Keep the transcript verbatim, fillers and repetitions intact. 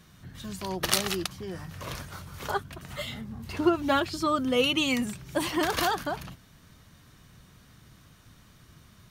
Just a little lady too. Two obnoxious old ladies.